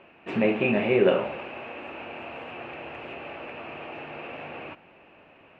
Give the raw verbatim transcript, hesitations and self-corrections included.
Making a halo.